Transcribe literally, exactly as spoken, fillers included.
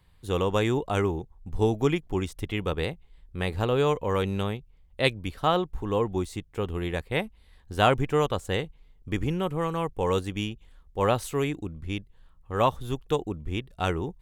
জলবায়ু আৰু ভৌগোলিক পৰিস্থিতিৰ বাবে মেঘালয়ৰ অৰণ্যই এক বিশাল ফুলৰ বৈচিত্ৰ্য ধৰি ৰাখে, যাৰ ভিতৰত আছে বিভিন্ন ধৰণৰ পৰজীৱী, পৰাশ্ৰয়ী উদ্ভিদ, ৰসযুক্ত উদ্ভিদ আৰু